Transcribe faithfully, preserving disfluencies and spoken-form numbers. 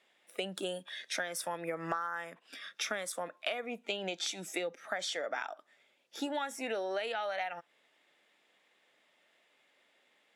thinking, transform your mind, transform everything that you feel pressure about. He wants you to lay all of that on